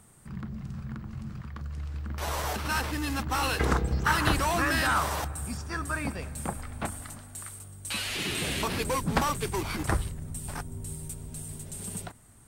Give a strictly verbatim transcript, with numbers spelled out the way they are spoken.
Assassin in the palace! I need all men! Down! He's still breathing! Possible multiple shoots!